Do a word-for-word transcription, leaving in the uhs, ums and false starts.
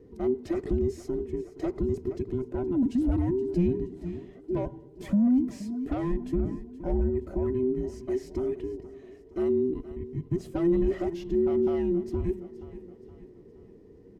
and tackle this subject, tackle this particular problem, which is what I did. About two weeks prior to our recording this, I started, and it's finally hatched in my mind. So if